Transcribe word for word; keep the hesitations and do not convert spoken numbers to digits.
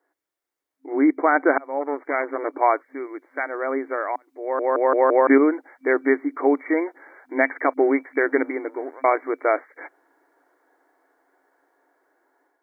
We plan to have all those guys on the pod soon. With Santarellis are on board or, or, or, or soon. They're busy coaching. Next couple of weeks, they're going to be in the garage with us.